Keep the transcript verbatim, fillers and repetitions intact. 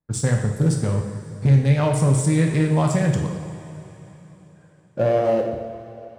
for San Francisco. Can they also see it in Los Angeles? Uh,